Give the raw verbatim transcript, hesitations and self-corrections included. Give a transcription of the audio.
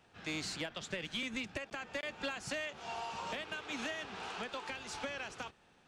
Της για το Στεργίδη, τέτα τέτ πλασέ, ένα μηδέν με το καλησπέρα στα